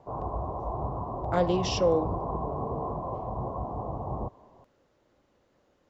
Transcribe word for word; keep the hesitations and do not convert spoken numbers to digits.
али шоу.